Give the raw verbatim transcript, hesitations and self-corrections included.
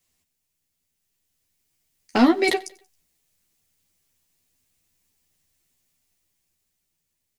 Ah, mira.